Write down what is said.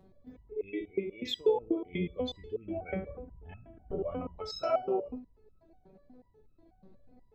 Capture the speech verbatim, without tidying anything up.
Eh, eso eh, constituye un récord. ¿eh? O ano pasado